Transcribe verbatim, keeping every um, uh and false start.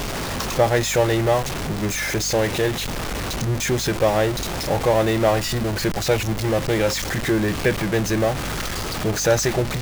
Pareil sur Neymar, je suis fait cent et quelques. Lucio c'est pareil, encore un Neymar ici, donc c'est pour ça que je vous dis maintenant il reste plus que les Pep et Benzema. Donc c'est assez compliqué